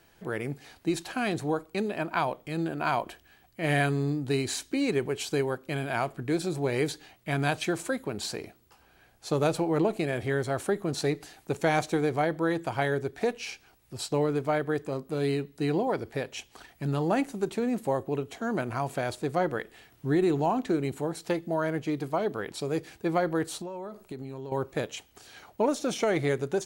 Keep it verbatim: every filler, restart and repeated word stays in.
These tines work in and out, in and out. And the speed at which they work in and out produces waves, and that's your frequency. So that's what we're looking at here is our frequency. The faster they vibrate, the higher the pitch. The slower they vibrate, the, the, the lower the pitch. And the length of the tuning fork will determine how fast they vibrate. Really long tuning forks take more energy to vibrate, so they, they vibrate slower, giving you a lower pitch. Well, let's just show you here that this